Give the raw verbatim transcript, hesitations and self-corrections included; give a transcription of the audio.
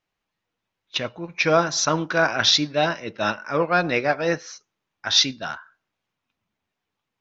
Txakurtxoa zaunka hasi da eta haurra negarrez hasi da.